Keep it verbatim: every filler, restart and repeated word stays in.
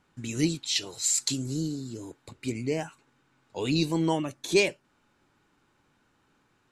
be rich or skinny or popular or even on a cape.